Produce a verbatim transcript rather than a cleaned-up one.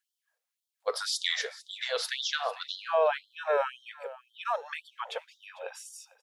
What's a station? Radio station? Oh, you know, you, you don't make much of playlists.